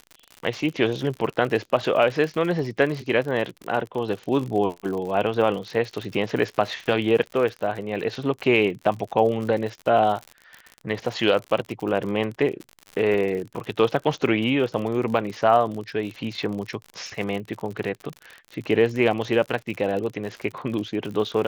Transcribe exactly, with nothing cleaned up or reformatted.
Hay sitios, eso es lo importante, espacio. A veces no necesitas ni siquiera tener arcos de fútbol o aros de baloncesto. Si tienes el espacio abierto, está genial. Eso es lo que tampoco abunda en esta, en esta ciudad particularmente, eh, porque todo está construido, está muy urbanizado, mucho edificio, mucho cemento y concreto. Si quieres, digamos, ir a practicar algo, tienes que conducir dos horas